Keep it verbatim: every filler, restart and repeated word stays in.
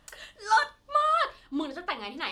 เลิศมากมึงจะแต่งงานที่ไหน